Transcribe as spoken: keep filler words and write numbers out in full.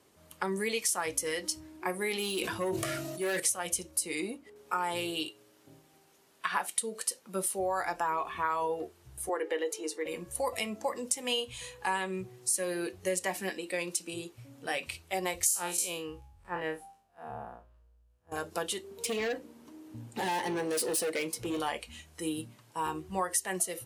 I'm really excited. I really hope you're excited too. I have talked before about how affordability is really infor- important to me. Um, so there's definitely going to be like an exciting kind of uh, uh, budget tier. Uh, and then there's also going to be like the um, more expensive